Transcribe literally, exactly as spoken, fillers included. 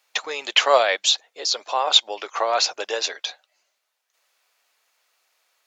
Between the tribes, it's impossible to cross the desert.